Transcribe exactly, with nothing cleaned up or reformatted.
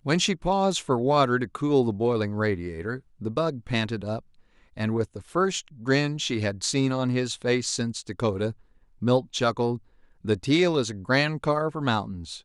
When she paused for water to cool the boiling radiator, the bug panted up, and with the first grin she had seen on his face since Dakota, Milt chuckled, "The teal is a grand car for mountains."